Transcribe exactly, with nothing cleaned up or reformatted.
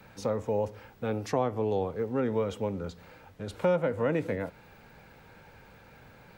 so forth, then try velour. It really works wonders. It's perfect for anything.